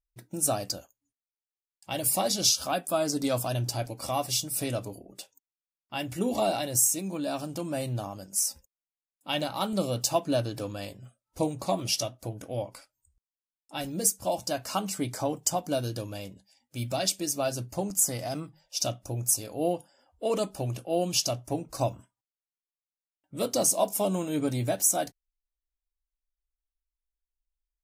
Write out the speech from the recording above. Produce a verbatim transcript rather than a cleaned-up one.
Seite. Eine falsche Schreibweise, die auf einem typografischen Fehler beruht. Ein Plural eines singulären Domainnamens. Eine andere Top-Level-Domain, .com statt .org. Ein Missbrauch der Country-Code Top-Level-Domain, wie beispielsweise .cm statt .co oder .om statt .com. Wird das Opfer nun über die Website